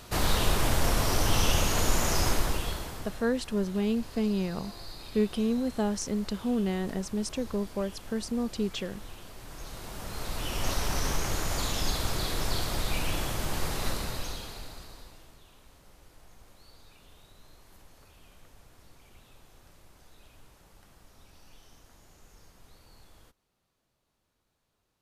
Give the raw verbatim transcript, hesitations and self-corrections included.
The first was Wang Fengyu, who came with us into Honan as Mister Goforth's personal teacher.